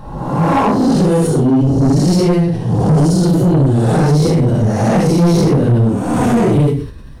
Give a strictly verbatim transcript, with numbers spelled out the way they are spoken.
这个属于我们这些黄氏父母安线的、爱心线的。